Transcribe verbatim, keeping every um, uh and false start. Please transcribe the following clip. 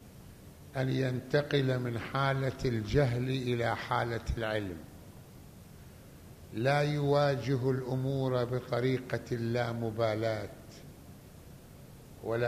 أن ينتقل من حالة الجهل إلى حالة العلم، لا يواجه الأمور بطريقة اللامبالاة ولا